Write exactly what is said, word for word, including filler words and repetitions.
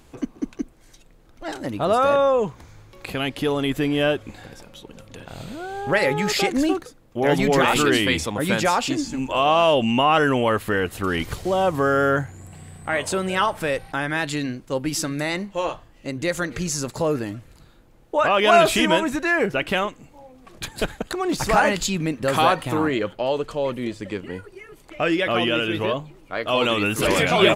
Well, then he Hello? Dead. Can I kill anything yet? He's absolutely not dead. Uh, Ray, are you shitting me? World are you War Joshing? Face on the are fence. you joshing? Oh, Modern Warfare three. Clever. All right, so in the outfit, I imagine there'll be some men huh. in different pieces of clothing. What? Oh, I got what an achievement. What do you want me to do? Does that count? Come on, you slide. An achievement does that count? C O D three of all the Call of Duties to give me. Oh, you got, oh, you got it as well? Oh, no, this is